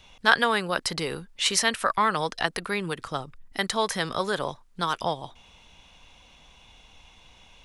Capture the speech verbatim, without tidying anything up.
Not knowing what to do, she sent for Arnold at the Greenwood Club and told him a little, not all.